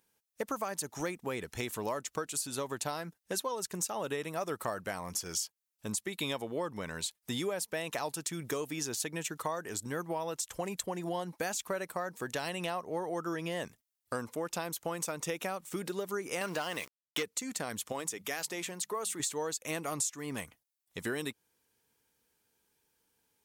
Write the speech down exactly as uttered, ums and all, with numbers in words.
It provides a great way to pay for large purchases over time, as well as consolidating other card balances. And speaking of award winners, the U S. Bank Altitude Go Visa Signature Card is NerdWallet's twenty twenty-one best credit card for dining out or ordering in. Earn four times points on takeout, food delivery, and dining. Get two times points at gas stations, grocery stores, and on streaming. If you're into